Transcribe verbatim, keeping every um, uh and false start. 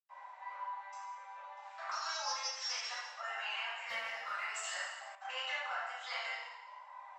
ശേഷം ഒരു മീഡിയം ഫ്ലെയിമിൽ ഒരു വിസിലും ഏറ്റവും കുറഞ്ഞ ഫ്ലെയിമിൽ